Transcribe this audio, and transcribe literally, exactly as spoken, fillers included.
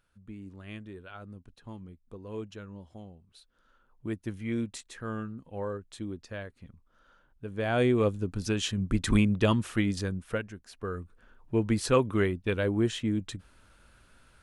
be landed on the Potomac below General Holmes, with the view to turn or to attack him. The value of the position between Dumfries and Fredericksburg will be so great that I wish you to